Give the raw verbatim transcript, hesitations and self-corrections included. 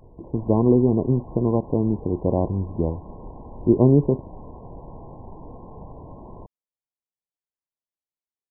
zdánlivě neinscenovatelných literárních děl. I oni se